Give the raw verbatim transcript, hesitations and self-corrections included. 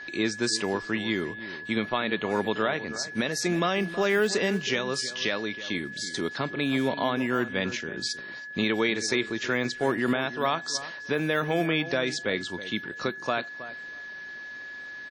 is the store for you. You can find adorable dragons, menacing mind flayers, and jealous jelly cubes to accompany you on your adventures. Need a way to safely transport your math rocks? Then their homemade dice bags will keep your click-clack